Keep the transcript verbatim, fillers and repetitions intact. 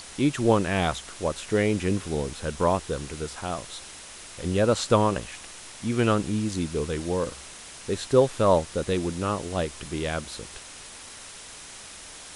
Each one asked what strange influence had brought them to this house, and yet astonished, even uneasy though they were, they still felt that they would not like to be absent.